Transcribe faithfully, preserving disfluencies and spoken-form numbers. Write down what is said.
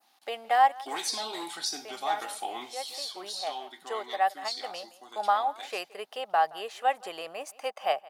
पिंडार की विभाभूषित हुई है, जो उत्तराखंड में कुमाऊं क्षेत्र के बागेश्वर जिले में स्थित है।